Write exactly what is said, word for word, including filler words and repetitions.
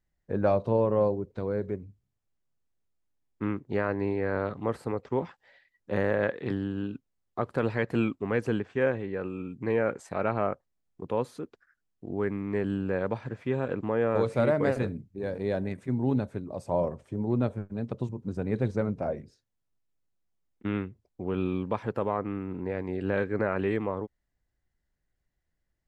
العطارة والتوابل. مم. يعني آه، مرسى مطروح، آه، ال... أكتر الحاجات المميزة اللي فيها هي ال- إن هي سعرها متوسط، وإن البحر فيها المياه هو فيه سعرها كويسة. مرن، يعني في مرونة في الأسعار، في مرونة في إن أنت تظبط ميزانيتك زي ما أنت عايز. مم. والبحر طبعا يعني لا غنى عليه، معروف.